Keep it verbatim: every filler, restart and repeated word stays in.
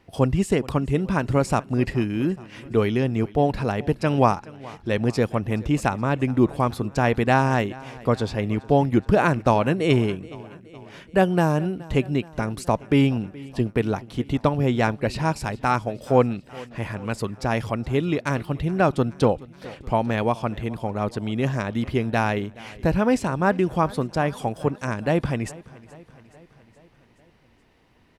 คนที่เสพคอนเทนต์ผ่านโทรศัพท์มือถือโดยเลื่อนนิ้วโป้งถลายเป็นจังหวะและเมื่อเจอคอนเทนต์ที่สามารถดึงดูดความสนใจไปได้ก็จะใช้นิ้วโป้งหยุดเพื่ออ่านต่อนั่นเองดังนั้นเทคนิคตาม stopping จึงเป็นหลักคิดที่ต้องพยายามกระชากสายตาของคนให้หันมาสนใจคอนเทนต์หรืออ่านคอนเทนต์เราจนจบเพราะแม้ว่าคอนเทนต์ของเราจะมีเนื้อหาดีเพียงใดแต่ถ้าไม่สามารถดึงความสนใจของคนอ่านได้ภายใน